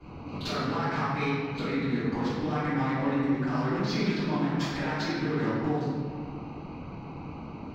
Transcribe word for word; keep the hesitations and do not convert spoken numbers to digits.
Sorry, black copy. So you can do, of course, black and white, or you can do color. No changes at the moment. It actually, here we go, bold.